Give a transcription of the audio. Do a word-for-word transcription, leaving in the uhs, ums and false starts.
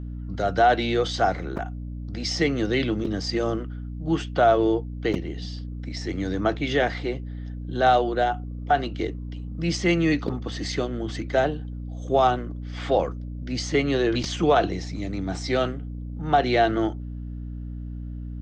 da Dario Sarla. Diseño de iluminación, Gustavo Pérez. Diseño de maquillaje, Laura Panichetti. Diseño y composición musical, Juan Ford. Diseño de visuales y animación, Mariano